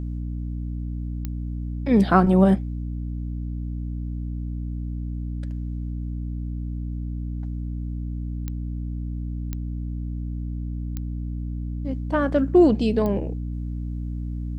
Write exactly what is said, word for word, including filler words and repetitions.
嗯，好，你问。最大的陆地动物。